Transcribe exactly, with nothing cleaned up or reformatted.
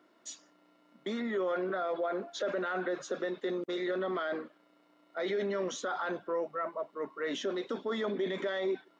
billion, uh, seven hundred seventeen million naman, ayun yung sa unprogrammed appropriation. Ito po yung binigay